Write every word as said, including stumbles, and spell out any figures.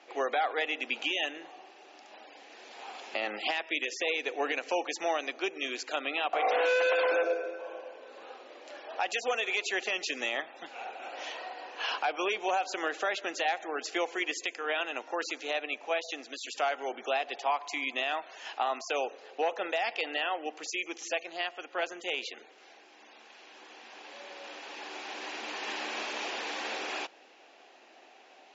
We're about ready to begin, and happy to say that we're going to focus more on the good news coming up. I just wanted to get your attention there. I believe we'll have some refreshments afterwards. Feel free to stick around, and of course, if you have any questions, Mister Stiver will be glad to talk to you now. Um, so, welcome back, and now we'll proceed with the second half of the presentation.